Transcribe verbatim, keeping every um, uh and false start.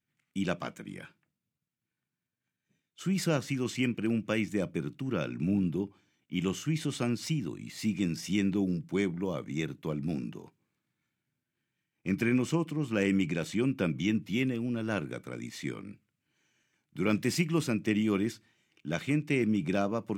y la patria. Suiza ha sido siempre un país de apertura al mundo, y los suizos han sido y siguen siendo un pueblo abierto al mundo. Entre nosotros, la emigración también tiene una larga tradición. Durante siglos anteriores, la gente emigraba porque